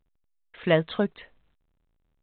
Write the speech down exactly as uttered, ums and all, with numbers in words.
Fladtrykt